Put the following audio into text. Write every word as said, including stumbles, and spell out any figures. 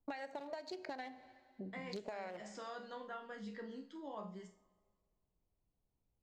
Mas é só não dar dica, né? É, tipo, é, é Dica. só não dar uma dica muito óbvia.